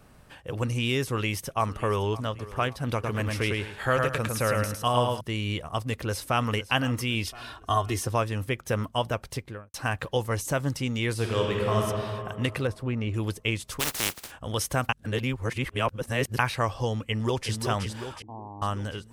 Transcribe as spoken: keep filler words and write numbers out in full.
When he is released on parole. Now, the Primetime documentary heard the concerns of the of Nicola's family and indeed of the surviving victim of that particular attack over seventeen years ago, because Nicola Sweeney, who was aged twenty, and was stabbed at her home in Rochestown on